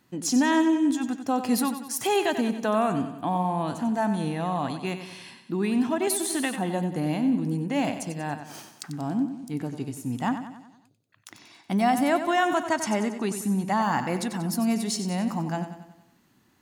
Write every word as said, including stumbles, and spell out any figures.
지난주부터 계속 스테이가 돼 있던 어, 상담이에요. 이게 노인 허리 수술에 관련된 문인데 제가 한번 읽어드리겠습니다. 안녕하세요. 뽀얀거탑 잘 듣고 있습니다. 매주 방송해주시는 건강